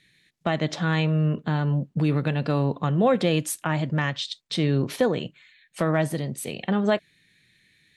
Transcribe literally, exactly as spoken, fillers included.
by the time um, we were going to go on more dates, I had matched to Philly for residency. And I was like,